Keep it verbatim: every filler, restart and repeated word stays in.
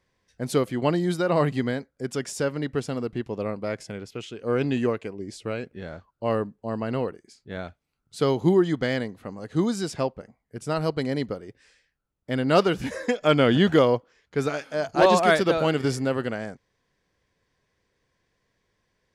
And so if you want to use that argument, it's like seventy percent of the people that aren't vaccinated, especially, or in New York at least, right? Yeah. Are are minorities. Yeah. So who are you banning from? Like, who is this helping? It's not helping anybody. And another thing, oh no, you go, because I I, well, I just get right, to the no, point of this is never going to end.